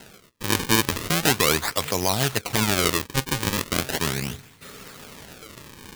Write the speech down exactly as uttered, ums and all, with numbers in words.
refer to saddlebags of the live attenuated